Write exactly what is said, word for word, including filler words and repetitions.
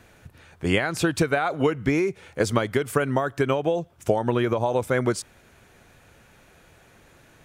The answer to that would be, as my good friend Mark DeNoble, formerly of the Hall of Fame, would